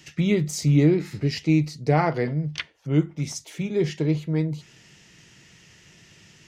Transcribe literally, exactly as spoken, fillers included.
Spielziel besteht darin, möglichst viele Strichmännchen